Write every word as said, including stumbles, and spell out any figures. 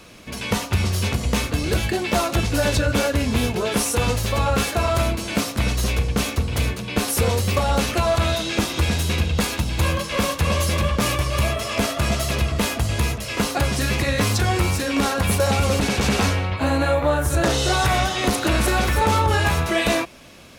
Looking for the pleasure that he knew was so far gone, so far gone. I took a turn to myself, and I was surprised, 'cause I saw every